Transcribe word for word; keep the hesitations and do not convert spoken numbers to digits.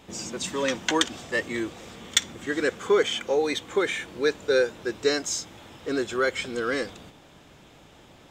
That's really important that you, if you're going to push, always push with the, the dents in the direction they're in.